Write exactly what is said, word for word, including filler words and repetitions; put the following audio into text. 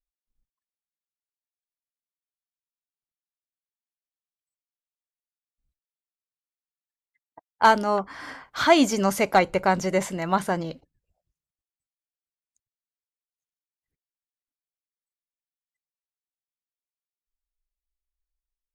あの、ハイジの世界って感じですね、まさに。